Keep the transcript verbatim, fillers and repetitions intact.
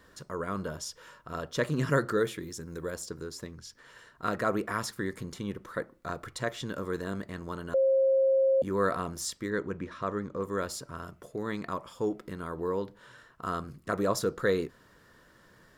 around us, uh, checking out our groceries and the rest of those things. Uh, God, we ask for your continued pre- uh, protection over them and one another. Your um, spirit would be hovering over us, uh, pouring out hope in our world. Um, God, we also pray